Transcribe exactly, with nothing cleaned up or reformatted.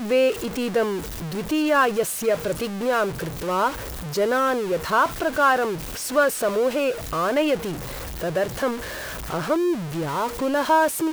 वे इतीदं द्वितीयायस्य प्रतिज्ञां कृत्वा जनान् यथाप्रकारं स्वसमूहे आनयति, तदर्थम् अहं व्याकुलः अस्मि।